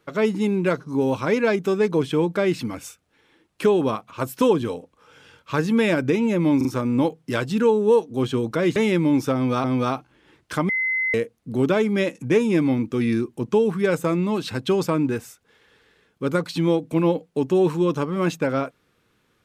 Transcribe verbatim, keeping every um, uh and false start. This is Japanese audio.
社会人落語をハイライトでご紹介します。今日は初登場、はじめや伝右衛門さんのやじろうをご紹介。伝右衛門さんは亀でご代目伝右衛門というお豆腐屋さんの社長さんです。私もこのお豆腐を食べましたが、